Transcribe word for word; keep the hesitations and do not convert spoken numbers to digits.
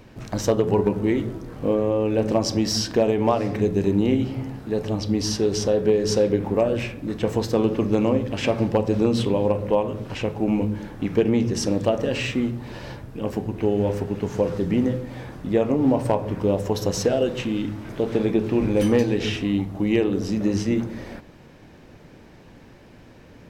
Am stat de vorbă cu ei, le-a transmis că are mare încredere în ei, le-a transmis să aibă, să aibă curaj, deci a fost alături de noi, așa cum poate dânsul la ora actuală, așa cum îi permite sănătatea și a făcut-o, a făcut-o foarte bine. Iar nu numai faptul că a fost aseară, ci toate legăturile mele și cu el zi de zi